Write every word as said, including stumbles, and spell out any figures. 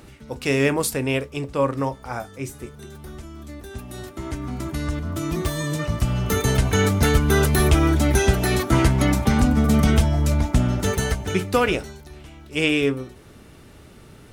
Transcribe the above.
o que debemos tener en torno a este tema. Victoria, eh,